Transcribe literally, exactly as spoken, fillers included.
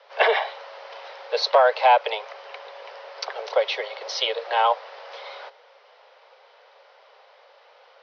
the spark happening. I'm quite sure you can see it now.